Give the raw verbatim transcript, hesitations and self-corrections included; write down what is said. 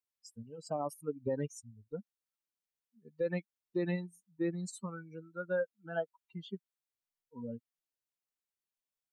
isteniyor. Sen aslında bir deneksin burada. Denek, deneyin, deneyin sonucunda da merak keşif olarak